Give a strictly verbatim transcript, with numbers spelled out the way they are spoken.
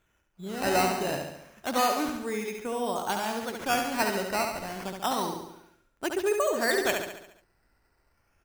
Yeah. I loved it. I thought it was really cool. And I was like, starting to have a look up, and I was like, oh, like, 'cause we've all heard about it.